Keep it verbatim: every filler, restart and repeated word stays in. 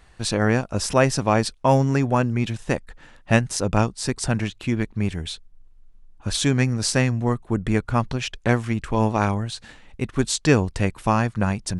This area, a slice of ice only one meter thick, hence about six hundred cubic meters. Assuming the same work would be accomplished every twelve hours, it would still take five nights and